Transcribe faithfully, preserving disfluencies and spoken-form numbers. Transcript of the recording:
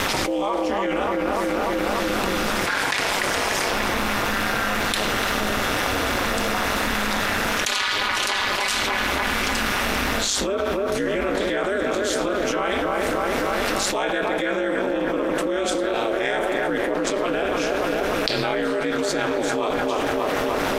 Archer unit. Slip your unit together, that's a slip joint, right, right, right. Slide that together with a little bit of a twist, about half to three quarters of an inch, and now you're ready to sample slip.